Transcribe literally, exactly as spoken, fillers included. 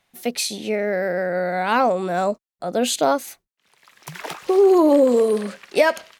fix your, I don't know, other stuff? Ooh, yep,